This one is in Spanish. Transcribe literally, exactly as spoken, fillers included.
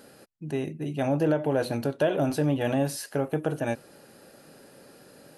De, de, digamos, de la población total, once millones creo que pertenecen